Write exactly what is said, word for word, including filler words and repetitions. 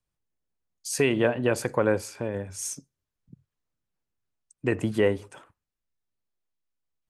Sí, ya, ya sé cuál es, es de D J.